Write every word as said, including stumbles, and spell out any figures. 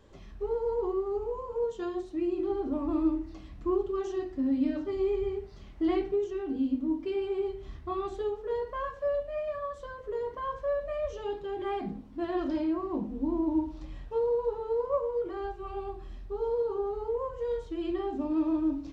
Ouh, je suis le vent, pour toi je cueillerai les plus jolis bouquets. En souffle parfumé, en souffle parfumé, je te les donnerai. Oh, ouh, ouh, le vent, ouh, je suis le vent.